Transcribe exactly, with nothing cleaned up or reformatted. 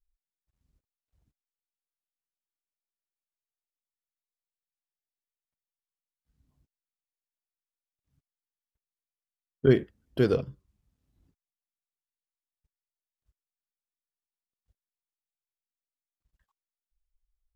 对，对的。